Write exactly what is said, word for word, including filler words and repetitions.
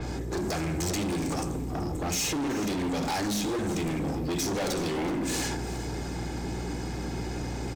일단 누리는 것과 쉼을 누리는 것, 안식을 누리는 것, 이 두 가지 내용을